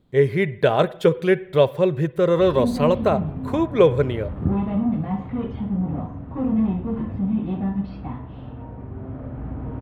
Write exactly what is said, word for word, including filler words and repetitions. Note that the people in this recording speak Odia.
ଏହି ଡାର୍କ ଚକୋଲେଟ୍ ଟ୍ରଫଲ ଭିତରର ରସାଳତା ଖୁବ୍ ଲୋଭନୀୟ।